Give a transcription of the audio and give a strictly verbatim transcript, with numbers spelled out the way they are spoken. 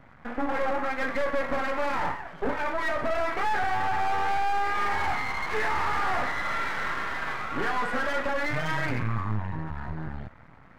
Número uno en el Gueto en Panamá. Una bulla para el mero. ¡Dios! ¡Dios se le caerá!